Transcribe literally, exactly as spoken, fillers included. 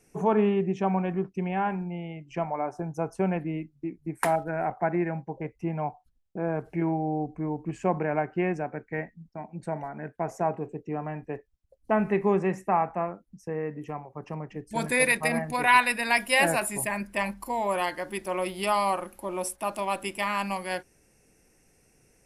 fuori, diciamo, negli ultimi anni, diciamo, la sensazione di, di- di far apparire un pochettino eh, più, più, più sobria la Chiesa, perché no, insomma, nel passato effettivamente tante cose è stata, se diciamo facciamo eccezione per Potere parentesi. temporale della Chiesa si Ecco, sente ancora, capito? Lo I O R, quello Stato Vaticano che